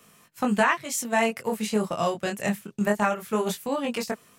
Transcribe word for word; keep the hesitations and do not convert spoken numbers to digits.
Vandaag is de wijk officieel geopend en wethouder Floris Voorink is daar